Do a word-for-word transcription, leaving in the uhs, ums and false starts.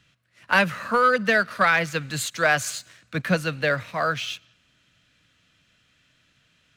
I've heard their cries of distress because of their harsh